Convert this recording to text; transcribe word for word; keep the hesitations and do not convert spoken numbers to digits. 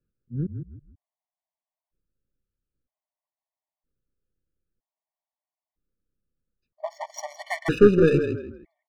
La chose, mais